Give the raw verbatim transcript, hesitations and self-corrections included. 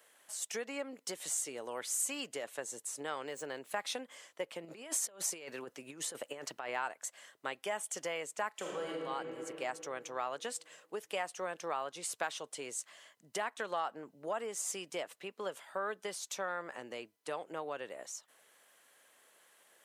Clostridium difficile, or C. diff as it's known, is an infection that can be associated with the use of antibiotics. My guest today is Doctor William Lawton. He's a gastroenterologist with gastroenterology specialties. Doctor Lawton, what is C. diff? People have heard this term and they don't know what it is.